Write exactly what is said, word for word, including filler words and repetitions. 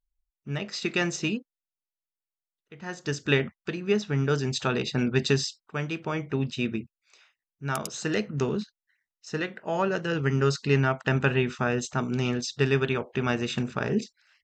Next, you can see it has displayed previous Windows installation, which is twenty point two gigabytes. Now select those, select all other Windows cleanup, temporary files, thumbnails, delivery optimization files,